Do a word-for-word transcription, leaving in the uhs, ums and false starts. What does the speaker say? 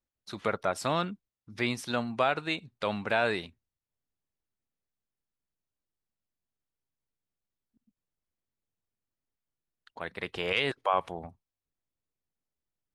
Supertazón, Vince Lombardi, Tom Brady. ¿Cuál cree que es, papu?